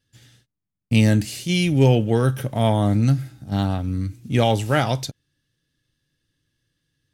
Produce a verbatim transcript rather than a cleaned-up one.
and he will work on um, y'all's route.